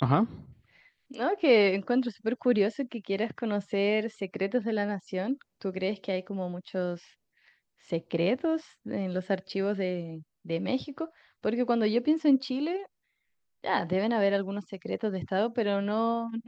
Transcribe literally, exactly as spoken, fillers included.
Ajá. No, que encuentro súper curioso que quieras conocer secretos de la nación. ¿Tú crees que hay como muchos secretos en los archivos de, de México? Porque cuando yo pienso en Chile, ya, deben haber algunos secretos de Estado, pero no,